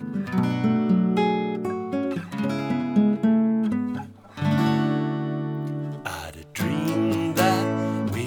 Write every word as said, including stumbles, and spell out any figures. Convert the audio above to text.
I had a dream that we